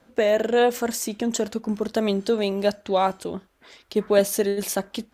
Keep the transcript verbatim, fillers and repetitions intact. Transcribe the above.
per far sì che un certo comportamento venga attuato, che può essere il sacchettare